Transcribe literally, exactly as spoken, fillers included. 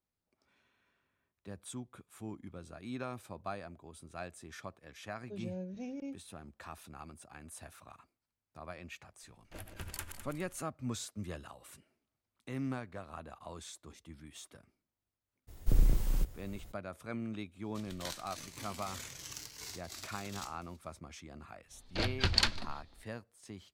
Der Zug fuhr über Saida, vorbei am großen Salzsee Chott el Cherghi, bis zu einem Kaff namens Ein Zefra. Da war Endstation. Von jetzt ab mussten wir laufen. Immer geradeaus durch die Wüste. Wer nicht bei der Fremdenlegion in Nordafrika war, der hat keine Ahnung, was marschieren heißt. Jeden Tag vierzig